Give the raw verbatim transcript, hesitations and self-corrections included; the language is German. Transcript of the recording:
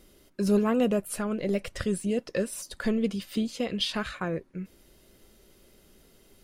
Solange der Zaun elektrisiert ist, können wir die Viecher in Schach halten.